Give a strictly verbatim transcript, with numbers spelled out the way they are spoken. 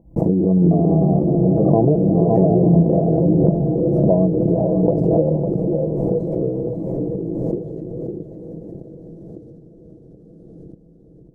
Leave them, uh, leave a comment, and uh, respond if you have a question.